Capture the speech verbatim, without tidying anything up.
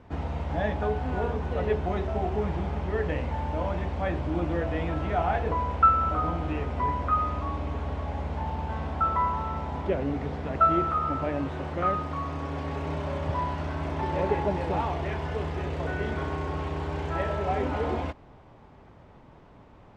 É, então, depois com o conjunto de ordenha. Então a gente faz duas ordenhas diárias, nós vamos ver aqui. Que a Ingrid está aqui acompanhando o seu carro. É, como está? Desce você sozinho, desce lá e